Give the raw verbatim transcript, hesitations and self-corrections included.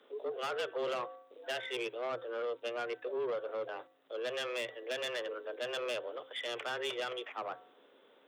ငါးကိုလောက်ရရှိပြီးတော့ကျွန်တော်တို့ဘင်္ဂလီတူတော့ကျွန်တော်တို့လက်နက်မဲ့လက်နက်နဲ့ကျွန်တော်လက်နက်မဲ့ပေါ့နော်အရှင်ပန်းစီရမိထားပါတယ်